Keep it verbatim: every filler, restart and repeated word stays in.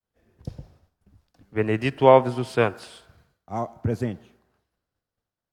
Benedito Alves dos Santos. Ah, presente.